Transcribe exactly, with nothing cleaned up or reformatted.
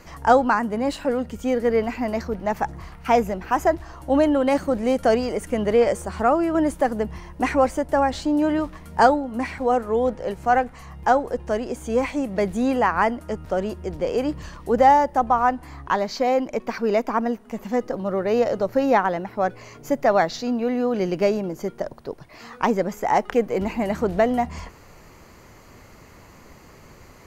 او ما عندناش حلول كتير غير ان احنا ناخد نفق حازم حسن ومنه ناخد لطريق الاسكندريه الصحراوي ونستخدم محور ستة وعشرين يوليو او محور رود الفرج او الطريق السياحي بديل عن الطريق الدائري. وده طبعا علشان التحويلات عملت كثافات مروريه اضافيه على محور ستة وعشرين يوليو للي جاي من ستة اكتوبر. عايزه بس اكد ان احنا ناخد بالنا